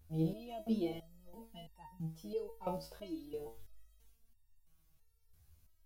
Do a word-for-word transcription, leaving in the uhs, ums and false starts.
Emilia bieno en Karintio, Aŭstrio.